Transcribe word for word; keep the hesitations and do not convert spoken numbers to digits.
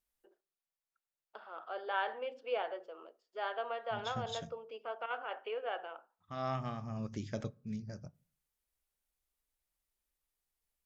हाँ, और लाल मिर्च भी आधा चम्मच। ज्यादा मत डालना, अच्छा वरना अच्छा। तुम तीखा कहाँ खाते हो ज्यादा। हाँ हाँ हाँ, वो तीखा तो नहीं खाता।